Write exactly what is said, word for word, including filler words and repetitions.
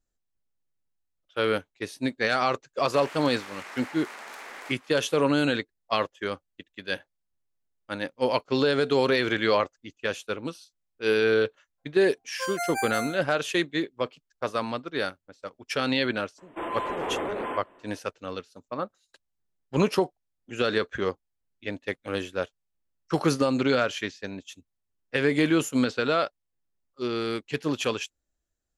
Tabii kesinlikle ya, artık azaltamayız bunu. Çünkü ihtiyaçlar ona yönelik artıyor gitgide. Hani o akıllı eve doğru evriliyor artık ihtiyaçlarımız. Ee, bir de şu çok önemli. Her şey bir vakit kazanmadır ya. Mesela uçağa niye binersin? Vakit için. Hani vaktini satın alırsın falan. Bunu çok güzel yapıyor yeni teknolojiler. Çok hızlandırıyor her şeyi senin için. Eve geliyorsun mesela, e, kettle çalıştı.